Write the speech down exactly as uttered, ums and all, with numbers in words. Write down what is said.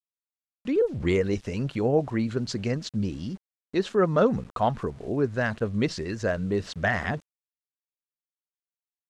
Do you really think your grievance against me is for a moment comparable with that of Missus and Miss Bat?"